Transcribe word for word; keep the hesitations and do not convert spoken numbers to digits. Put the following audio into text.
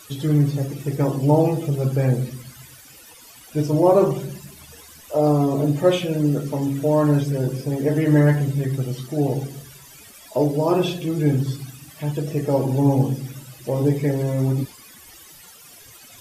students have to take out loans from the bank. There's a lot of uh, impression from foreigners that saying every American pays for the school. A lot of students have to take out loans, or they can.